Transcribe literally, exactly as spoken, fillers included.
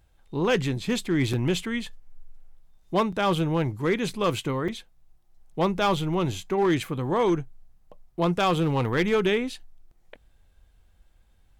Legends, Histories, and Mysteries, one thousand one Greatest Love Stories, one thousand one Stories for the Road, one thousand one Radio Days,